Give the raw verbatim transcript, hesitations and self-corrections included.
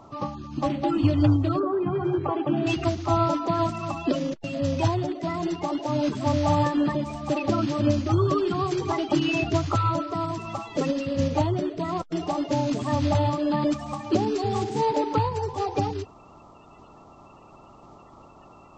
Berduyun-duyun pergi ke kota, meninggalkan pantai selamat. Berduyun-duyun pergi ke kota, meninggalkan pantai halaman. Mengejar bangka dan